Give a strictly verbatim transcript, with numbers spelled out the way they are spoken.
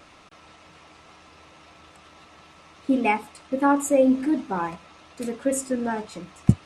He left without saying good-bye to the crystal merchant.